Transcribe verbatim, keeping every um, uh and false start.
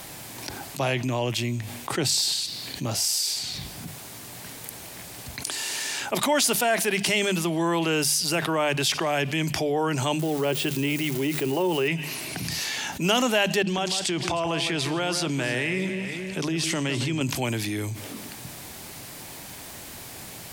by acknowledging Christmas. Of course, the fact that he came into the world as Zechariah described him, poor and humble, wretched, needy, weak, and lowly, none of that did much to polish his resume, at least from a human point of view.